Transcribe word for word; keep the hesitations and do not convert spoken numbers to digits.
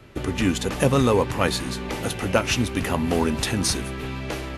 produced at ever lower prices as productions become more intensive.